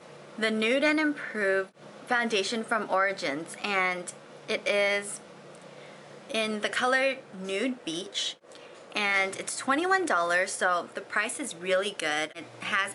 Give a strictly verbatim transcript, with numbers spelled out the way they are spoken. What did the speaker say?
the Nude and Improved foundation from Origins, and it is in the color Nude Beach, and it's twenty-one dollars, so the price is really good. It has